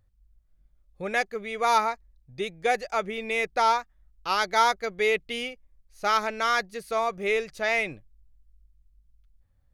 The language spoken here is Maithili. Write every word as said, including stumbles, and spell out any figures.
हुनक विवाह दिग्गज अभिनेता आगाक बेटी शाहनाजसँ भेल छनि।